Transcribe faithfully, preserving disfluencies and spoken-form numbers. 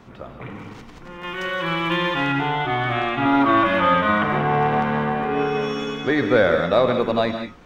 Leave there and out into the night